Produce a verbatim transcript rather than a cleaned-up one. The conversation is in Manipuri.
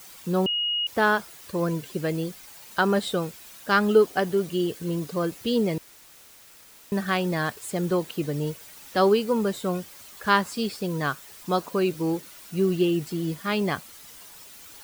ꯅꯣꯡꯃꯩꯇ ꯊꯣꯟꯈꯤꯕꯅꯤ ꯑꯃꯁꯨꯡ ꯀꯥꯡꯂꯨꯞ ꯑꯗꯨꯒꯤ ꯃꯤꯡꯊꯣꯜ ꯄꯤꯅꯅꯕ ꯍꯥꯏꯅ ꯁꯦꯝꯗꯣꯛꯈꯤꯕꯅꯤ꯫ ꯇꯧꯏꯒꯨꯝꯕꯁꯨꯡ ꯈꯥꯁꯤꯁꯤꯡꯅ ꯃꯈꯣꯏꯕꯨ ꯌꯨꯌꯦꯓꯤ ꯍꯥꯏꯅ